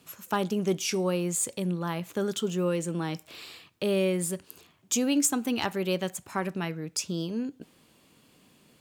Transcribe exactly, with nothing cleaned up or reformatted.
finding the joys in life, the little joys in life, is doing something every day that's a part of my routine.